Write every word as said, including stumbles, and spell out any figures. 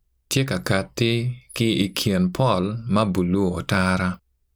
tye ka kati ki i kin pol ma bulu otara.